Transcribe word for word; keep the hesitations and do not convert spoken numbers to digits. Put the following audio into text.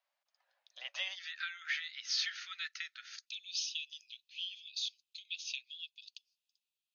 Les dérivés halogés et sulfonatés de phthalocyanine de cuivre sont commercialement importants.